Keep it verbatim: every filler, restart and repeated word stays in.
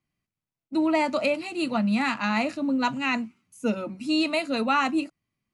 ดูแลตัวเองให้ดีกว่าเนี้ยไอซ์ คือมึงรับงานเสริม พี่ไม่เคยว่า พี่